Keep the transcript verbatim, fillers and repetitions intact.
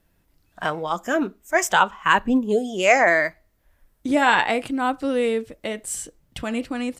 And welcome. First off, Happy New Year. Yeah, I cannot believe it's twenty twenty-three